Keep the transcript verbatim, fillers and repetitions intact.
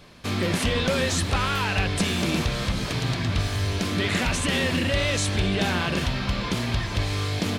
El cielo es para ti, dejas de respirar.